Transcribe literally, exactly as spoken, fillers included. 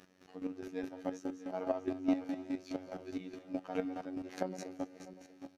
حدود زيادة خمسة على بعض المياه في مقارنة بخمسة